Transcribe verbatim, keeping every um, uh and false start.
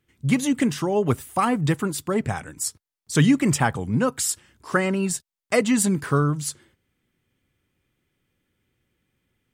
gives you control with five different spray patterns, so you can tackle nooks, crannies, edges, and curves